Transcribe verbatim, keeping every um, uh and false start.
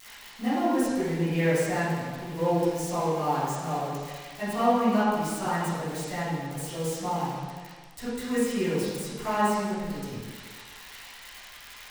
Never whispered in the ear of Samuel, who rolled his solid eyes, nodded, and following up these signs of understanding with a slow smile, took to his heels with surprising rapidity.